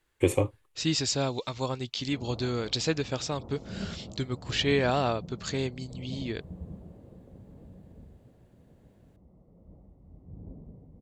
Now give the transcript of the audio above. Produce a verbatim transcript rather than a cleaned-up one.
C'est ça. Si, c'est ça, avo- avoir un équilibre de... J'essaie de faire ça un peu, de me coucher à à peu près minuit, euh,